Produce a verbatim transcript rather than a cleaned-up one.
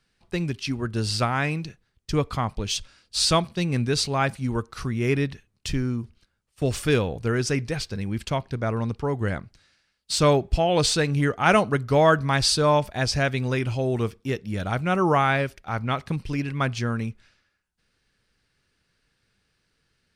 something that you were designed to accomplish, something in this life you were created to fulfill. There is a destiny. We've talked about it on the program. So Paul is saying here, I don't regard myself as having laid hold of it yet. I've not arrived. I've not completed my journey.